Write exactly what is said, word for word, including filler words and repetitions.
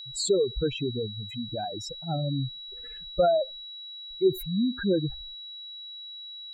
so appreciative of you guys. Um, but if you could